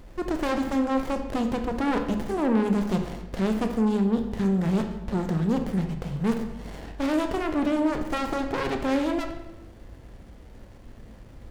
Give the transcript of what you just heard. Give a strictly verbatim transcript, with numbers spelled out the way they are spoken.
元沙織さんがおっしゃっていたことをいつも思い出し、大切に読み、考え、行動につなげています。あれだけのボリューム、そうそうとあれ大変な